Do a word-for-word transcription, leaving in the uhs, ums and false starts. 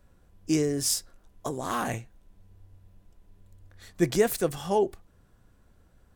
is a lie. The gift of hope